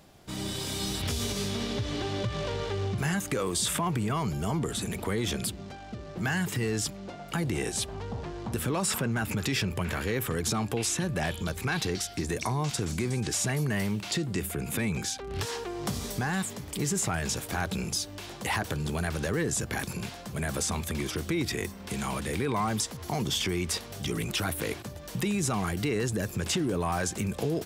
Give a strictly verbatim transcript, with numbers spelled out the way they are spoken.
Math goes far beyond numbers and equations. Math is ideas. The philosopher and mathematician Poincaré, for example, said that mathematics is the art of giving the same name to different things. Math is the science of patterns. It happens whenever there is a pattern, whenever something is repeated in our daily lives, on the street, during traffic. These are ideas that materialize in all